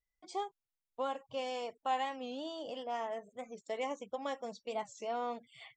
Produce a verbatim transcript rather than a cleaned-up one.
mucho porque para mí las, las historias así como de conspiración,